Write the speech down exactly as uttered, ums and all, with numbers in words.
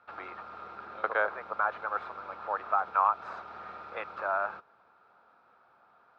speed. Okay. I think the magic number is something like forty-five knots. It, uh...